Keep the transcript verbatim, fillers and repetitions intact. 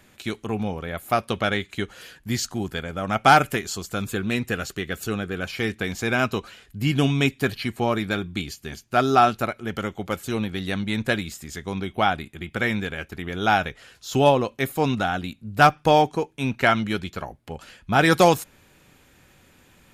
rumore, ha fatto parecchio discutere. Da una parte sostanzialmente la spiegazione della scelta in Senato di non metterci fuori dal business, dall'altra le preoccupazioni degli ambientalisti secondo i quali riprendere a trivellare suolo e fondali dà poco in cambio di troppo. Mario Tozzi.